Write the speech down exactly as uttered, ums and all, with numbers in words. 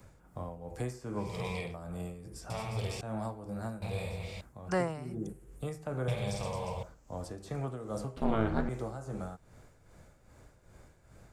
어, 뭐 페이스북 되게 많이 사람들이 사용하고는 하는데 어, 네. 특히 인스타그램에서 어, 제 친구들과 소통을 하기도 하지만